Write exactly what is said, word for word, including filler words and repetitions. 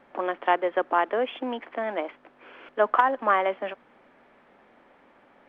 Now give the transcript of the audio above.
Pun în strat de zăpadă și mixtă în rest. Local, mai ales în